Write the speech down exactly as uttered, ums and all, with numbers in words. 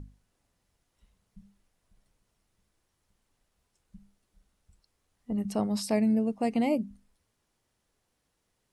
And it's almost starting to look like an egg.